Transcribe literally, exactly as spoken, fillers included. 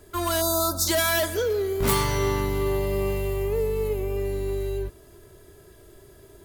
We'll just leave.